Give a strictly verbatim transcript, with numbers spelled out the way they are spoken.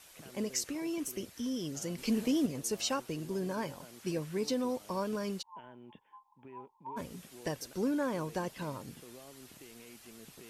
and experience the ease and convenience of shopping Blue Nile, the original online and we're that's Blue Nile dot com.